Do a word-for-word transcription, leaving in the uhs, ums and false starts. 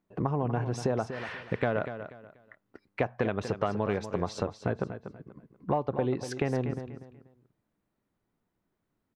Että mä haluan mä nähdä siellä siellä ja käydä, käydä kättelemässä tai morjastamassa näitä lautapeliskeneen